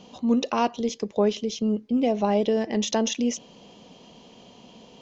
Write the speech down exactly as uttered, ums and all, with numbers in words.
mundartlich gebräuchlichen "in der Weide" entstand schließlich